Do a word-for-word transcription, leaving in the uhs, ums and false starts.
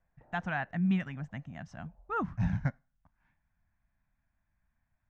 That's what I immediately was thinking of, so, woo!